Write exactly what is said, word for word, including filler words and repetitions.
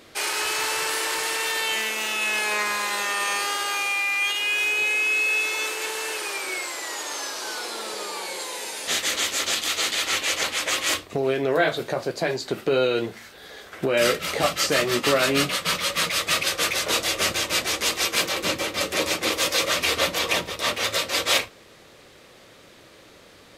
Well, in the router cutter tends to burn where it cuts end grain.